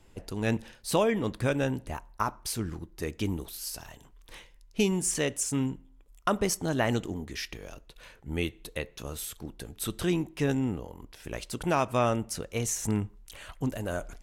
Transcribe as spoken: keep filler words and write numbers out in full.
sollen und können der absolute Genuss sein. Hinsetzen, am besten allein und ungestört, mit etwas Gutem zu trinken und vielleicht zu knabbern, zu essen und einer